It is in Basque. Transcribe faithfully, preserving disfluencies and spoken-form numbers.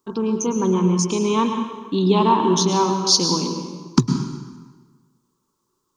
Sartu nintzen, baina neskenean ilara luzea zegoen.